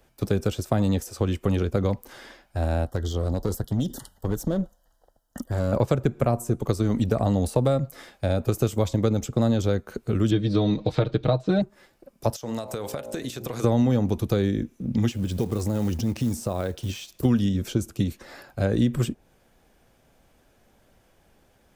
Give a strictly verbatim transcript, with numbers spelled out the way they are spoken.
Tutaj też jest fajnie, nie chcę schodzić poniżej tego, e, także no to jest taki mit, powiedzmy. E, oferty pracy pokazują idealną osobę. E, to jest też właśnie błędne przekonanie, że jak ludzie widzą oferty pracy, patrzą na te oferty i się trochę załamują, bo tutaj musi być dobra znajomość Jenkinsa, jakichś tooli wszystkich e, i